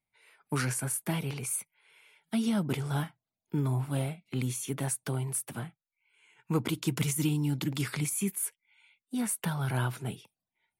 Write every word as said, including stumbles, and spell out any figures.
уже состарились, а я обрела новое лисье достоинство. Вопреки презрению других лисиц, я стала равной.